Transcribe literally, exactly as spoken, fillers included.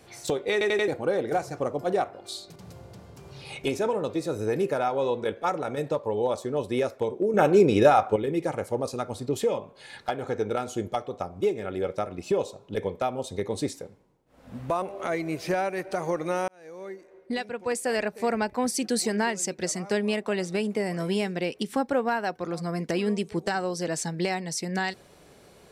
Soy Eddie Morel, gracias por acompañarnos. Iniciamos las noticias desde Nicaragua, donde el Parlamento aprobó hace unos días por unanimidad polémicas reformas en la Constitución, cambios que tendrán su impacto también en la libertad religiosa. Le contamos en qué consisten. Vamos a iniciar esta jornada de hoy. La propuesta de reforma constitucional se presentó el miércoles veinte de noviembre y fue aprobada por los noventa y un diputados de la Asamblea Nacional.